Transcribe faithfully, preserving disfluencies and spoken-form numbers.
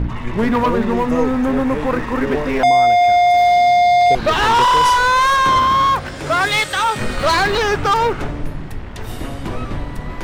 Güey, no mames, no mames, no, no, no, no, corre, corre, vete. ¡Ah! ¡Raulito! ¡Raulito!